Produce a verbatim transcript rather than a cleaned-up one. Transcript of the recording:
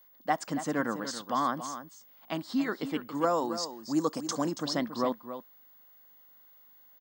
That's considered a response. And here, if it grows, we look at twenty percent growth.